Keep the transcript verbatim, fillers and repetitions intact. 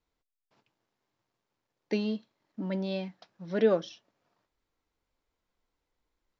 ты мне врешь